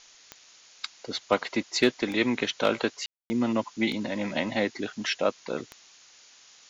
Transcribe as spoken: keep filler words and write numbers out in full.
Das praktizierte Leben gestaltet sich immer noch wie in einem einheitlichen Stadtteil.